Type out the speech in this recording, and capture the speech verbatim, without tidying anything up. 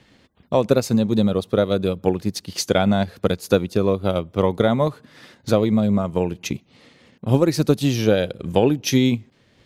Ale teraz sa nebudeme rozprávať o politických stranách, predstaviteľoch a programoch. Zaujímajú ma voliči. Hovorí sa totiž, že voliči